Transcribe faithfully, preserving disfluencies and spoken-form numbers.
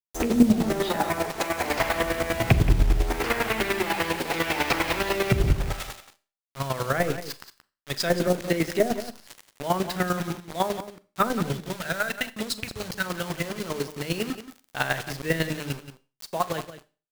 All right. I'm excited about today's guest. Long-term, long time. I think most people in town know him, know his name. Uh, he's been in spotlight